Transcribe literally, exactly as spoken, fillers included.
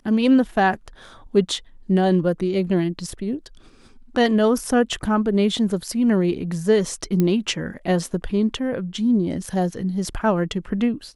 I mean the fact, which none but the ignorant dispute, that no such combinations of scenery exist in nature as the painter of genius has in his power to produce.